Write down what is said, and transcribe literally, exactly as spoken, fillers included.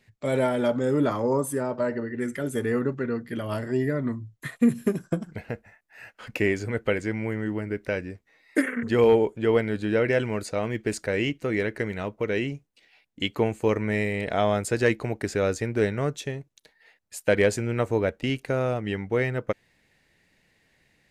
para la médula ósea, para que me crezca el cerebro, pero que la barriga no. Que eso me parece muy, muy buen detalle. Yo, yo, bueno, yo ya habría almorzado mi pescadito, hubiera caminado por ahí y conforme avanza ya y como que se va haciendo de noche, estaría haciendo una fogatica bien buena